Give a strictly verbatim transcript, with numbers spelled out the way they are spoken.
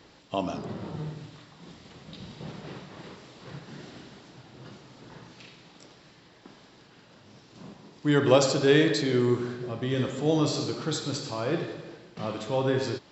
Amen. We are blessed today to uh, be in the fullness of the Christmas tide, uh, the twelve days of